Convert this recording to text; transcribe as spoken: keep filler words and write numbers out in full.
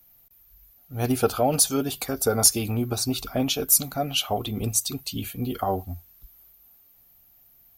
Wer die Vertrauenswürdigkeit seines Gegenübers nicht einschätzen kann, schaut ihm instinktiv in die Augen.